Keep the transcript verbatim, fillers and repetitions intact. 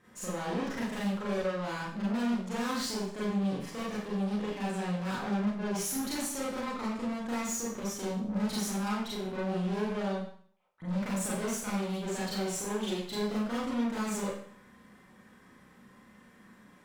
celá Ľudka Trenkojerová, mnohí ďalší, ktorí mi v tejto chvíli neprichádzali na um, boli súčasťou toho kontinentásu, proste niečo sa naučili, boli jedel, niekam sa dostali, niekde začali slúžiť. Čiže ten kontinentás je